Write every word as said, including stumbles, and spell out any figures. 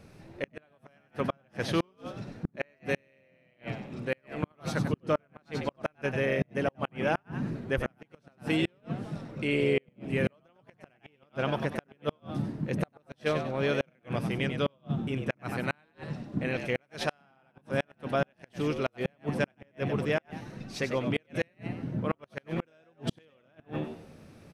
es de la Cofradía de Nuestro Padre Jesús, es de, de uno de los escultores más importantes de, de la humanidad, de Francisco Salcillo, y, y de luego tenemos que estar aquí, ¿no? Tenemos que estar viendo esta procesión, como digo, de reconocimiento internacional, en el que gracias a la Cofradía de Nuestro Padre Jesús, la ciudad de Murcia, de Murcia se convierte, bueno, pues en un verdadero museo, ¿verdad? En un,